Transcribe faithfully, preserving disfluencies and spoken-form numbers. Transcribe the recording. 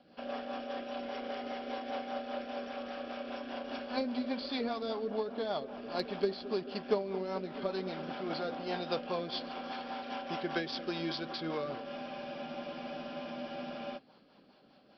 And you can see how that would work out. I could basically keep going around and cutting, and if it was at the end of the post, you could basically use it to uh,